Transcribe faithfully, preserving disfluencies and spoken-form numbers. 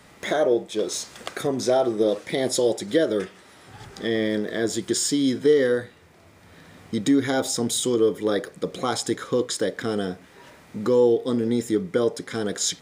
paddle just comes out of the pants altogether. And as you can see there, you do have some sort of like the plastic hooks that kind of go underneath your belt to kind of